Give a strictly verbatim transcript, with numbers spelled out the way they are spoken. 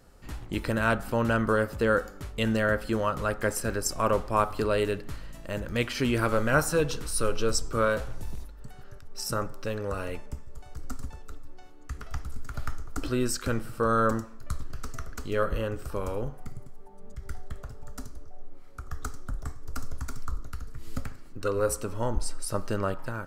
You can add phone number if they're in there if you want. Like I said, it's auto-populated. And make sure you have a message, so just put something like, please confirm your info. The list of homes, something like that.